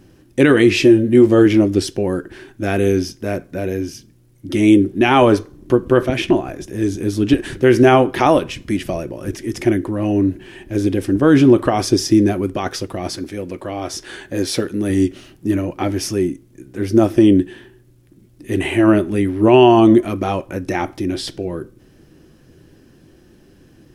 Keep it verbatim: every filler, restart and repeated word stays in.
iteration, new version of the sport that is that that is gained now is pro- professionalized is is legit. There's now college beach volleyball. It's it's kind of grown as a different version. Lacrosse has seen that with box lacrosse and field lacrosse. Is certainly, you know, obviously there's nothing inherently wrong about adapting a sport